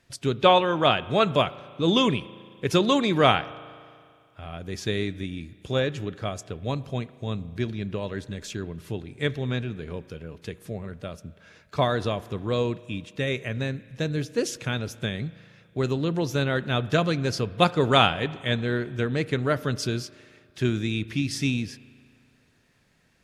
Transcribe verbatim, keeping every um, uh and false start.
Let's do a dollar a ride, one buck, the loony. It's a loony ride. Uh, they say the pledge would cost one point one billion dollars next year when fully implemented. They hope that it'll take four hundred thousand cars off the road each day. And then, then there's this kind of thing where the Liberals then are now doubling this a buck a ride, and they're, they're making references to the P C's